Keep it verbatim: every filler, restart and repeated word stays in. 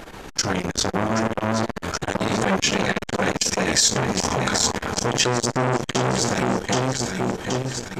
train has arrived, and he's eventually enters the snow park, which is the